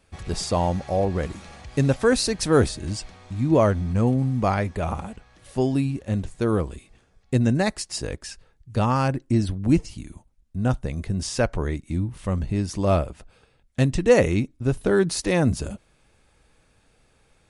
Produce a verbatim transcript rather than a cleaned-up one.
the psalm already. In the first six verses, you are known by God fully and thoroughly. In the next six, God is with you. Nothing can separate you from his love. And today, the third stanza.